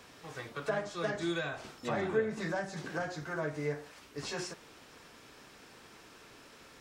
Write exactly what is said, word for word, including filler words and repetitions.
thing, but to actually do that. Yeah. I agree with you. That's a, that's a good idea. It's just